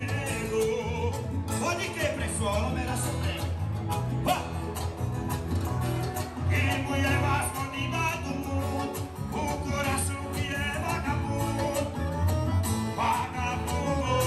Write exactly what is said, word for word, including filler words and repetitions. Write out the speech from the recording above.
Pode crer, pessoal, não merece o prêmio. Que mulher mais bonita do mundo, o coração que é vagabundo. Vagabundo.